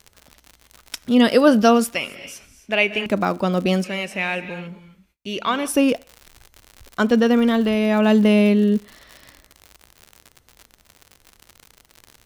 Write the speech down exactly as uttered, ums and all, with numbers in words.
you know, it was those things that I think about cuando pienso en ese álbum. Y honestly, antes de terminar de hablar del